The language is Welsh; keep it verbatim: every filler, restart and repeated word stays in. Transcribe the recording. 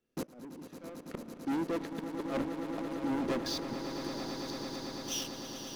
un deg pedwar a un deg saith.